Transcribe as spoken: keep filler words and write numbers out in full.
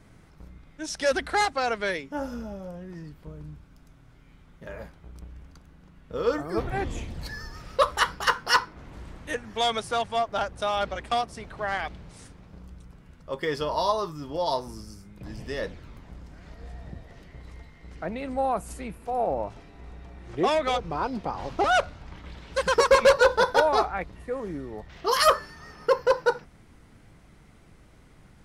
This scared the crap out of me! Oh, this is fun. Yeah. Oh, bitch! Didn't blow myself up that time, but I can't see crap. Okay, so all of the walls is, is dead. I need more C four. Need oh god, manpower. Before I kill you.